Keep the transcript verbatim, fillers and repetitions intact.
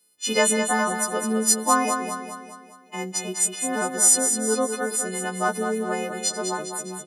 She does it fast but moves quietly, and takes care of a certain little person in a motherly way which delights me.